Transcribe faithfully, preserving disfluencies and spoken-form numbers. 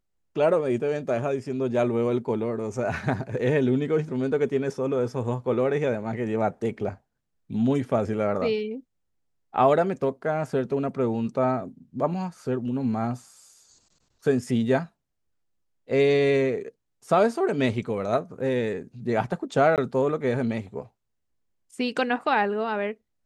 Claro, me diste ventaja diciendo ya luego el color, o sea, es el único instrumento que tiene solo esos dos colores y además que lleva tecla. Muy fácil, la verdad. Sí. Ahora me toca hacerte una pregunta. Vamos a hacer uno más sencilla. Eh, ¿sabes sobre México, verdad? Eh, llegaste a escuchar todo lo que es de México. Sí, conozco algo, a ver.